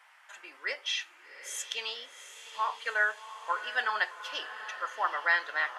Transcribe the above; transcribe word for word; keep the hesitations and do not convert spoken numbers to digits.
To be rich, skinny, popular, or even own a cape to perform a random act